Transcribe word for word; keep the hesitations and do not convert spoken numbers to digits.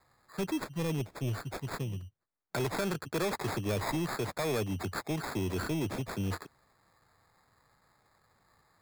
Хотите заработать вместе с Исовым? Александр Копировский согласился, стал водить экскурсии и решил учиться на